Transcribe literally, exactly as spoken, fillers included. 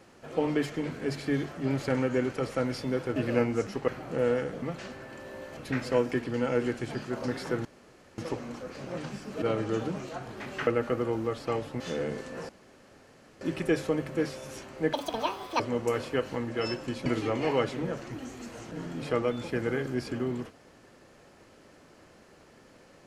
on beş gün Eskişehir Yunus Emre Devlet Hastanesi'nde tabii ilgilendiler. Çok e, tüm sağlık ekibine ayrıca teşekkür etmek isterim. Çok tedavi gördüm. Alakadar oldular sağ olsun. E, iki test, son iki test ne plazma bağışı yapmam icap ettiği için rızamla bağışımı yaptım. İnşallah bir şeylere vesile olur.